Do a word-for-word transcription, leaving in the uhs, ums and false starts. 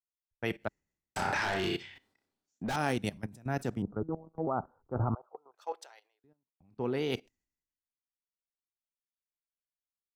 ไปแปลภาษาไทยได้เนี่ยมันจะน่าจะมีประโยชน์เพราะว่าจะทำให้คนเข้าใจในเรื่องของตัวเลข